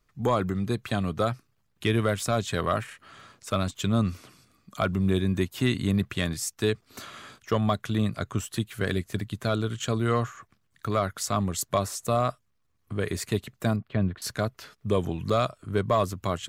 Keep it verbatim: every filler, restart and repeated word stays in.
Bu albümde piyanoda Geri Versace var. Sanatçının albümlerindeki yeni piyanisti. John McLean akustik ve elektrik gitarları çalıyor. Clark Summers basta ve eski ekipten Kendrick Scott davulda ve bazı parçalar